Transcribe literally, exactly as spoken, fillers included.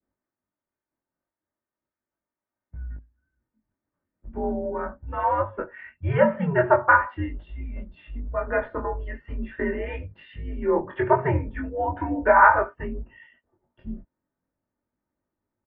Boa, nossa. E assim, dessa parte de, de uma gastronomia assim diferente, ou tipo assim, de um outro lugar assim,